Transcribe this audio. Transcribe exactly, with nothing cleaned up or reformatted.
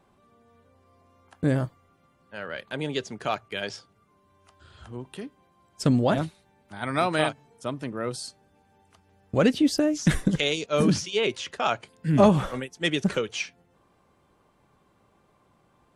Yeah. All right. I'm gonna get some cock, guys. Okay. Some what? Yeah. I don't know, some man. Cock. Something gross. What did you say? K O C H. Cock. Oh. Maybe it's coach.